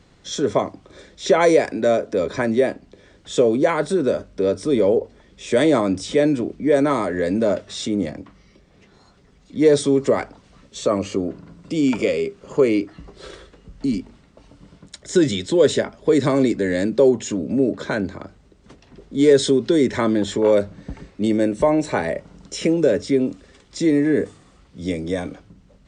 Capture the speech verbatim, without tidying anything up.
释放，瞎眼的得看见，受压制的得自由，宣扬天主悦纳人的信念。耶稣传上书递给会议，自己坐下，会堂里的人都瞩目看他。耶稣对他们说：你们方才听的经，今日应验了。